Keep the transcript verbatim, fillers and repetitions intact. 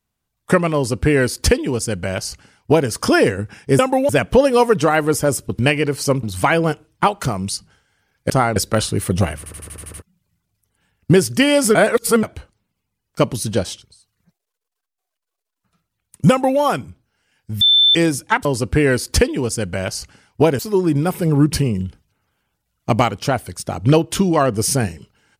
criminals appears tenuous at best. What is clear is, number one, that pulling over drivers has negative, sometimes violent outcomes at times, especially for drivers. Miz Diaz, a couple suggestions. Number one is apples appears tenuous at best. What is absolutely nothing routine about a traffic stop. No two are the same.